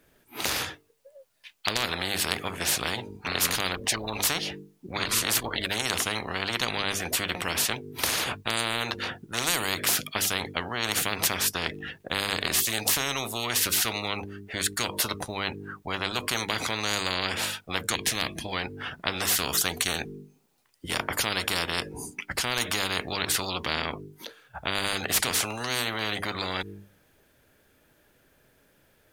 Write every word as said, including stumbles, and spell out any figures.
I like the music, obviously, and it's kind of jaunty, which is what you need, I think, really. You don't want anything too depressing. And the lyrics, I think, are really fantastic. Uh, it's the internal voice of someone who's got to the point where they're looking back on their life, and they've got to that point, and they're sort of thinking, yeah, I kind of get it. I kind of get it, what it's all about. And it's got some really, really good lines.